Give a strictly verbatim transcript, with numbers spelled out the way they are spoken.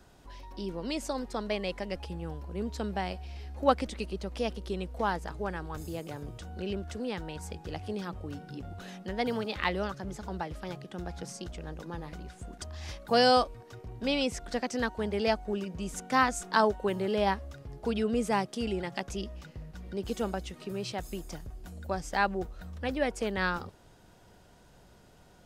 Hivyo mimi sio mtu ambaye naikaga kinyongo. Ni mtu ambaye huwa kitu kikitokea kikinikwaza huwa namwambiaga mtu. Nilimtumia message lakini hakuijibu. Nadhani mwenye aliona kabisa kwamba alifanya kitu ambacho sicho na ndio maana alifuta. Kwa hiyo mimi sikutaka tena kuendelea kulidiscuss au kuendelea kujiumiza akili na kati ni kitu ambacho kimeshapita, kwa sababu unajua tena